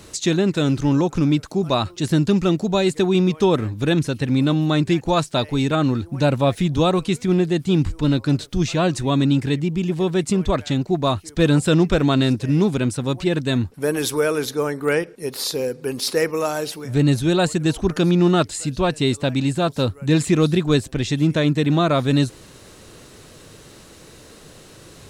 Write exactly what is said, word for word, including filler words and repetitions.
Excelentă într-un loc numit Cuba. Ce se întâmplă în Cuba este uimitor. Vrem să terminăm mai întâi cu asta, cu Iranul, dar va fi doar o chestiune de timp până când tu și alți oameni incredibili vă veți întoarce în Cuba. Sper însă nu permanent, nu vrem să vă pierdem. Venezuela se descurcă minunat, situația e stabilizată. Delcy Rodriguez, președinta interimară a Venezuelei,